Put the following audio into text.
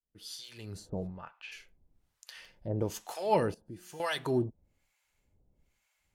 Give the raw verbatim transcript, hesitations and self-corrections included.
healing so much. And of course, before I go